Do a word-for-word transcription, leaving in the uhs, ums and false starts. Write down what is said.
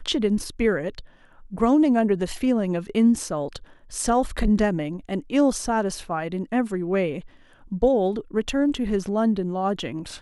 wretched in spirit, groaning under the feeling of insult, self-condemning, and ill-satisfied in every way, Bold returned to his London lodgings.